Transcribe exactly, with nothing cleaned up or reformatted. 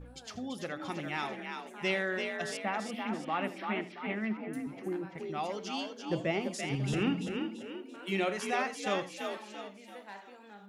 tools that are coming out, they're establishing a lot of transparency between technology, the banks, and mm-hmm. you notice that? So